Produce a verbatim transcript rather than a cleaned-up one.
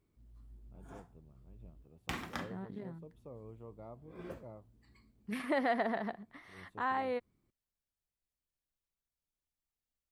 Não adianta, mano, não adianta. Era só, eu não tinha essa opção. Eu jogava, eu jogava. Ai,